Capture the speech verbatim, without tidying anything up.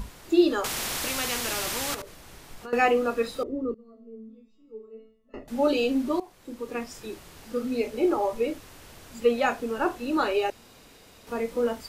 Tina, prima di andare a lavoro, magari una persona, uno dorme dieci ore, beh, volendo tu potresti dormirne nove, svegliarti un'ora prima e fare colazione